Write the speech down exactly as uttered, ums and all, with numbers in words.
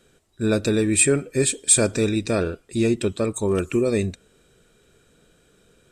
La televisión es satelital y hay total cobertura de internet.